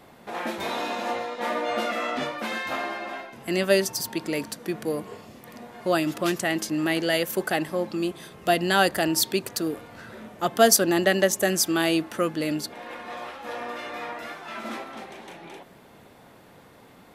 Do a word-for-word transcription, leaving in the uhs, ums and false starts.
I never used to speak like to people who are important in my life, who can help me, but now I can speak to a person and understands my problems.